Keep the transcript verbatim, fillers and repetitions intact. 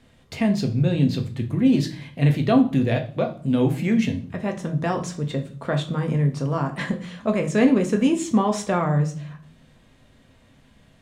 tens of millions of degrees. And if you don't do that, well, no fusion. I've had some belts which have crushed my innards a lot. Okay, so anyway, so these small stars